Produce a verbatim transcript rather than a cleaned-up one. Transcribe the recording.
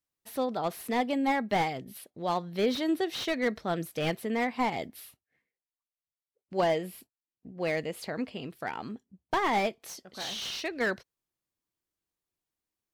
nestled all snug in their beds, while visions of sugar plums dance in their heads, was where this term came from. But okay. sugar